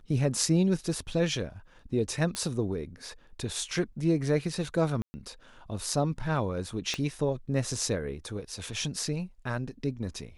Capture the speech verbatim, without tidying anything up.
He had seen with displeasure the attempts of the Whigs to strip the executive government of some powers which he thought necessary to its efficiency and dignity.